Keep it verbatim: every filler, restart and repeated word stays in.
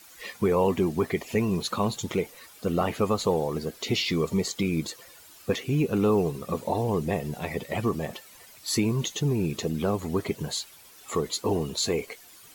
We all do wicked things constantly. The life of us all is a tissue of misdeeds. But he alone, of all men I had ever met, seemed to me to love wickedness for its own sake.